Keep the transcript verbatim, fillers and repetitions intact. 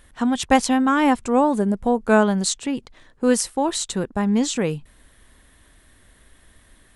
How much better am I, after all, than the poor girl in the street, who is forced to it by misery?